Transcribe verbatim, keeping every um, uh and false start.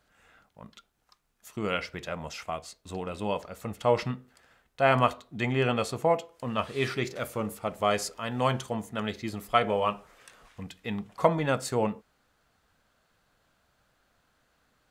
Und früher oder später muss Schwarz so oder so auf F fünf tauschen. Daher macht Dinglieren das sofort und nach E schlicht F fünf hat Weiß einen neuen Trumpf, nämlich diesen Freibauern. Und in Kombination